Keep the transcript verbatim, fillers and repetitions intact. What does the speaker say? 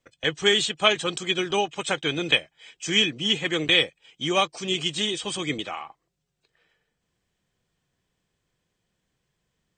에프에이 십팔 전투기들도 포착됐는데 주일 미 해병대 이와쿠니 기지 소속입니다.